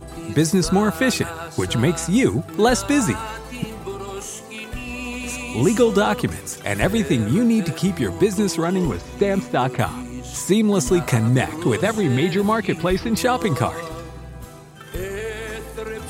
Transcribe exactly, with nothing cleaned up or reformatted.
business more efficient, which makes you less busy. Legal documents and everything you need to keep your business running with Stamps dot com. Seamlessly connect with every major marketplace and shopping cart.